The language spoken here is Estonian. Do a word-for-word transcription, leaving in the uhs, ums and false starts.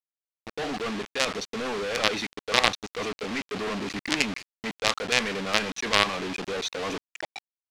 kogukondlik teadlaste nõude ja eraisikute rahastust kasutav mittetulunduslik ühing, mitte akadeemiline ainult süvaanalüüse teostav asutus.